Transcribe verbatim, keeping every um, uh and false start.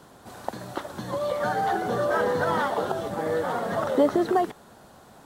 This is my